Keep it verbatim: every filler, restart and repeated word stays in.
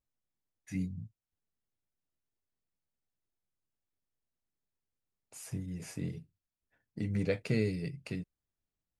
Sí, sí, sí. Y mira que, que